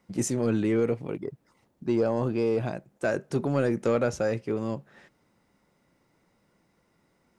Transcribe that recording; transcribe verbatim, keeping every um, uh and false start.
muchísimos libros porque digamos que ajá, ta- tú como lectora sabes que uno